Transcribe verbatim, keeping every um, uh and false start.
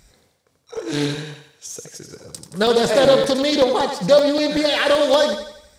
Sexism. No, that's not up to me to watch W N B A. I don't like